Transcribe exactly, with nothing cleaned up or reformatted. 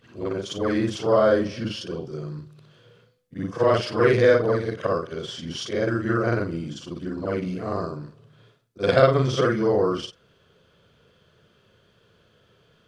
when its waves rise, you still them. You crushed Rahab like a carcass. You scattered your enemies with your mighty arm. The heavens are yours.